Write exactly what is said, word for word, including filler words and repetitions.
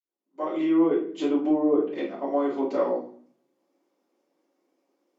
Bartley Road, Jelebu Road, and Amoy Hotel.